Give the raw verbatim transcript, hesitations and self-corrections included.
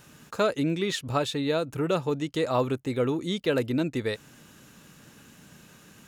ಪ್ರಮುಖ ಇಂಗ್ಲಿಷ್ ಭಾಷೆಯ ದೃಢ ಹೊದಿಕೆ ಆವೃತ್ತಿಗಳು ಈ ಕೆಳಗಿನಂತಿವೆ